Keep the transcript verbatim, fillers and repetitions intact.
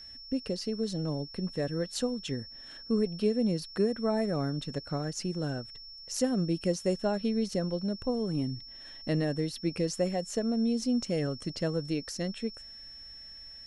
because he was an old Confederate soldier who had given his good right arm to the cause he loved. Some because they thought he resembled Napoleon, and others because they had some amusing tale to tell of the eccentric